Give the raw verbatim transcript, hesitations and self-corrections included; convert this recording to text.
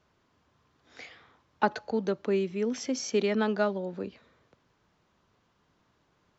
откуда появился сиреноголовый